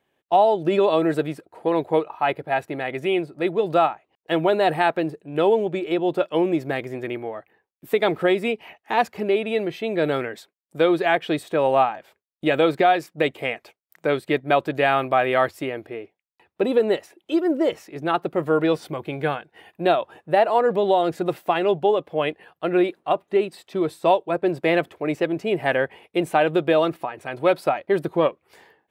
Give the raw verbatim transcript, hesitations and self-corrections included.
All legal owners of these quote-unquote high-capacity magazines, they will die. And when that happens, no one will be able to own these magazines anymore. Think I'm crazy? Ask Canadian machine gun owners. Those actually still alive. Yeah, those guys, they can't. Those get melted down by the R C M P. But even this, even this is not the proverbial smoking gun. No, that honor belongs to the final bullet point under the Updates to Assault Weapons Ban of twenty seventeen header inside of the bill on Feinstein's website. Here's the quote.